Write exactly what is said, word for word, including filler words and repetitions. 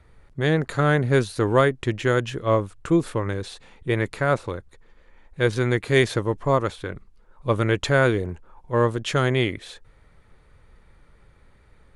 Mankind has the right to judge of truthfulness in a Catholic, as in the case of a Protestant, of an Italian, or of a Chinese.